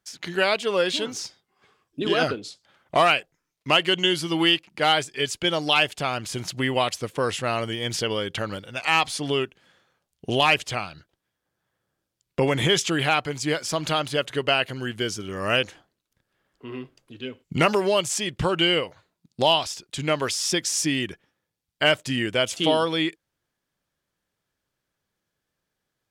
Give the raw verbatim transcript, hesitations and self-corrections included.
Congratulations. Yeah. New yeah. weapons. All right. My good news of the week, guys, it's been a lifetime since we watched the first round of the N C double A tournament. An absolute lifetime. But when history happens, you ha- sometimes you have to go back and revisit it, all right? Mm-hmm. You do. Number one seed Purdue lost to number six seed F D U. That's Team. Farley.